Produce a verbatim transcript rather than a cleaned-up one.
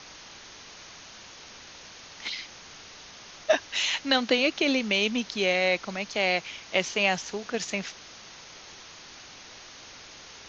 Não tem aquele meme que é, como é que é? É sem açúcar, sem